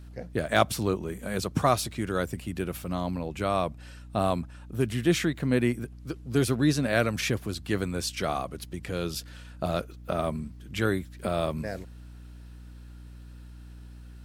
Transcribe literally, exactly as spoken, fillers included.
Okay. Yeah, absolutely. As a prosecutor, I think he did a phenomenal job. Um, the Judiciary Committee, th- th- there's a reason Adam Schiff was given this job. It's because uh, um, Jerry um,